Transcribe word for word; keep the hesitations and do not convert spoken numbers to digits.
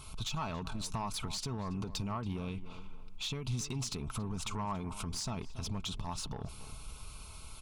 The child, whose thoughts were still on the Thénardier, shared his instinct for withdrawing from sight as much as possible.